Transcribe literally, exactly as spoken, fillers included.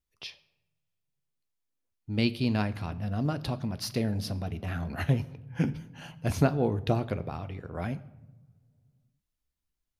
Making eye contact. And I'm not talking about staring somebody down, right? That's not what we're talking about here, right?